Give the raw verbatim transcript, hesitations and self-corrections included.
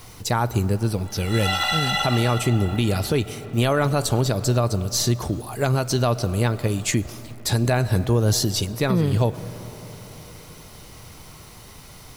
家庭的这种责任啊，嗯，他们要去努力啊，所以你要让他从小知道怎么吃苦啊，让他知道怎么样可以去承担很多的事情，这样子以后。嗯